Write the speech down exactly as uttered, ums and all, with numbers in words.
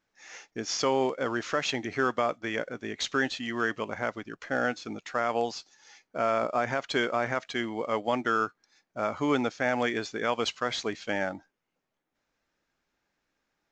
It's so uh, refreshing to hear about the uh, the experience you were able to have with your parents and the travels. Uh, I have to I have to uh, wonder uh, who in the family is the Elvis Presley fan.